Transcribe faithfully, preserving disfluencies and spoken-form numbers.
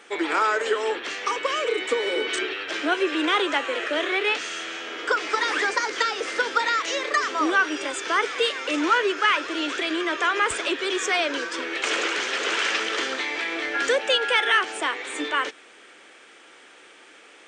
Binario aperto! Nuovi binari da percorrere. Con coraggio salta e supera il ramo! Nuovi trasporti e nuovi guai per il trenino Thomas e per i suoi amici. Tutti in carrozza! Si parte!